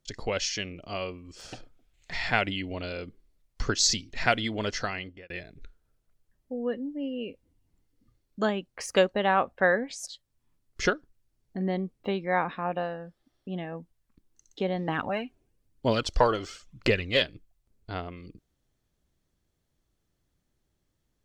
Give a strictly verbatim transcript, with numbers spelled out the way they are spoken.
the question of how do you want to proceed? How do you want to try and get in? Wouldn't we, like, scope it out first? Sure. And then figure out how to, you know, get in that way? Well, that's part of getting in. Um,